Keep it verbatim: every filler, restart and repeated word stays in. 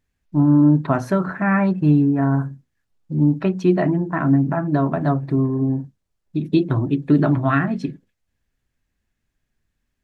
Ừm, thuở sơ khai thì à, ừm, cái trí tuệ nhân tạo này ban đầu bắt đầu từ ý, ý tưởng ý, tự động hóa ấy chị.